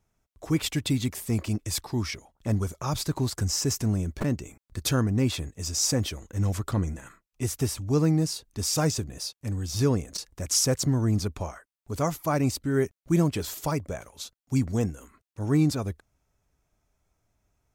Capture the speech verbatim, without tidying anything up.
Quick strategic thinking is crucial, and with obstacles consistently impending, determination is essential in overcoming them. It's this willingness, decisiveness, and resilience that sets Marines apart. With our fighting spirit, we don't just fight battles, we win them. Marines are the